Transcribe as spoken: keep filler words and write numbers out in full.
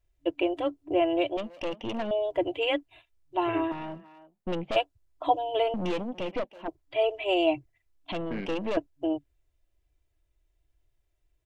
được kiến thức, rèn luyện những cái kỹ năng cần thiết, và mình sẽ không lên biến cái việc học thêm hè thành Ừ. cái việc